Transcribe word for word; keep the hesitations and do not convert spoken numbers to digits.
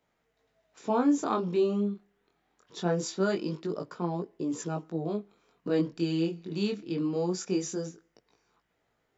funds are being transferred into accounts in Singapore when they leave in most cases